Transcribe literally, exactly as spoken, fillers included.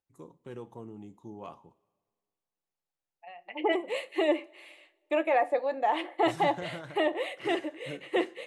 pero con un I Q bajo. Creo que la segunda.